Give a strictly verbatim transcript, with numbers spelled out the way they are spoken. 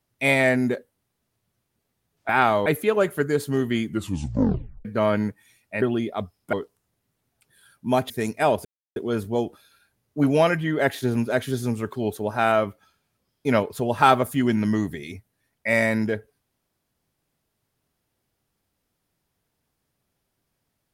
And wow, I feel like for this movie, this was done and really about much thing else. It was, well, we want to do exorcisms. Exorcisms are cool, so we'll have, you know, so we'll have a few in the movie. And